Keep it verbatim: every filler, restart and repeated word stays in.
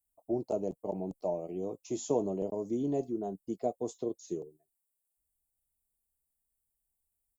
A punta del promontorio ci sono le rovine di un'antica costruzione.